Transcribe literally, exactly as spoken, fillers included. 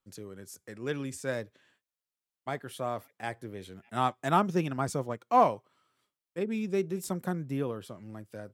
into it. It's it literally said Microsoft Activision, and, I, and I'm thinking to myself like, oh, maybe they did some kind of deal or something like that.